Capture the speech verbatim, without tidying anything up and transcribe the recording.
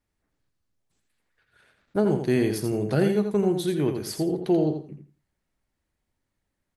なので、その大学の授業で相当